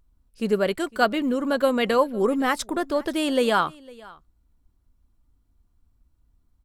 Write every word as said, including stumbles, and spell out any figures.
இதுவரைக்கும் Khabib Nurmagomedov ஒரு match கூட தோத்ததே இல்லையா?